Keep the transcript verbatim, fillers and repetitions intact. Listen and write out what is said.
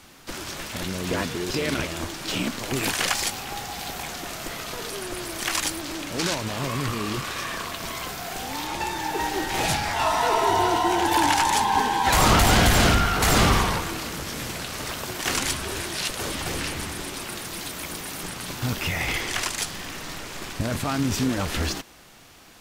God damn it, I can't believe this. Hold on now, let me hear you. Okay. Gotta find me some mail first.